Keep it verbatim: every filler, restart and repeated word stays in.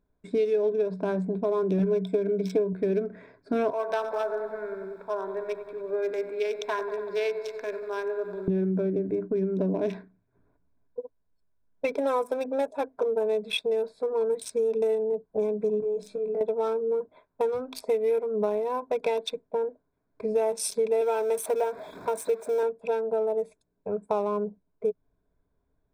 İşleri yol göstersin falan diyorum. Açıyorum, bir şey okuyorum. Sonra oradan bazen hmm, falan demek ki bu böyle diye kendimce çıkarımlarda da bulunuyorum. Böyle bir huyum da var. Peki Nazım Hikmet hakkında ne düşünüyorsun? Onun şiirlerini, yani bildiğin şiirleri var mı? Ben onu seviyorum bayağı ve gerçekten güzel şiirleri var. Mesela Hasretinden Prangalar Eskittim falan